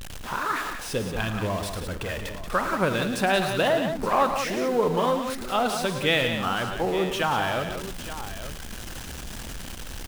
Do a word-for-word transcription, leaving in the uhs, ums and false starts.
"Ha," said Pangloss to Paquette. "Providence has then brought you amongst us again, my poor child."